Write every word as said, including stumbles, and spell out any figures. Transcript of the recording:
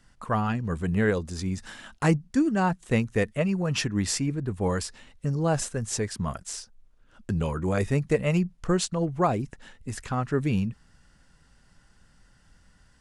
crime, or venereal disease, I do not think that anyone should receive a divorce in less than six months. Nor do I think that any personal right is contravened